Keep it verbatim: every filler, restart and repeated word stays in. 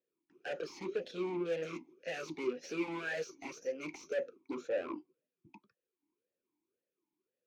A Pacific Union has been theorized as the next step reform.